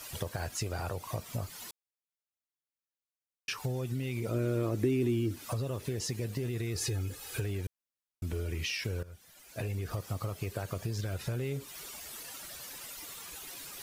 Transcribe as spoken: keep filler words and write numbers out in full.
átszivároghatnak. És hogy még a déli, az Arab-félsziget déli részén lévőből is elindíthatnak rakétákat Izrael felé.